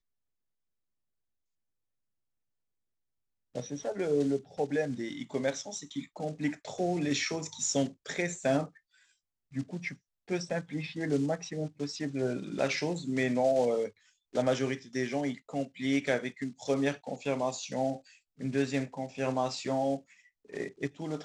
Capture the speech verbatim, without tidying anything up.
Ben, c'est ça le, le problème des e-commerçants, c'est qu'ils compliquent trop les choses qui sont très simples. Du coup, tu peux simplifier le maximum possible la chose, mais non, euh, la majorité des gens, ils compliquent avec une première confirmation, une deuxième confirmation, et, et tout le